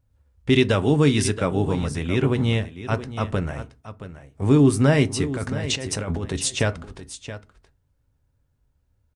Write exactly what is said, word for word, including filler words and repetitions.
передового языкового моделирования от OpenAI. Вы узнаете, как начать работать с чат-ботом,